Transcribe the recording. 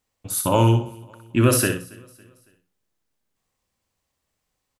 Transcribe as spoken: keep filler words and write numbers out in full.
Sol. E você?